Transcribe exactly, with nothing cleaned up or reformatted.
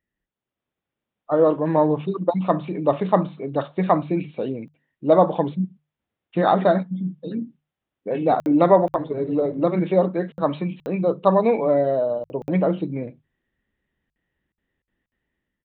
ايوه، ما هو في قدام خمسين، ده في خمس ده في خمسين تسعين، اللاب ابو خمسين. في عارف يعني إيه خمسين تسعين؟ لا، اللاب ابو خمسين، اللاب اللي فيه ار تي اكس خمسين تسعين ده ثمنه آه، أربعمية الف جنيه.